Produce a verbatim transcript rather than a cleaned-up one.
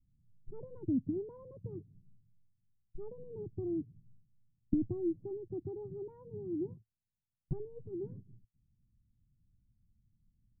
春まで頑張らなきゃ。春になったらまた一緒にここで花を見ようね、お兄様。